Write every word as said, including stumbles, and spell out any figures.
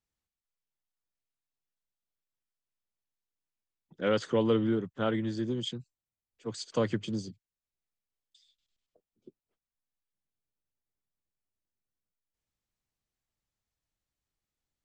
Evet, kuralları biliyorum. Her gün izlediğim için çok sık takipçinizim.